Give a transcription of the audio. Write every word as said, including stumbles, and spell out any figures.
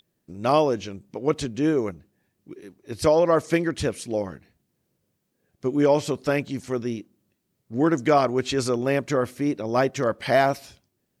knowledge and but what to do. And it's all at our fingertips, Lord. But we also thank you for the Word of God, which is a lamp to our feet, a light to our path.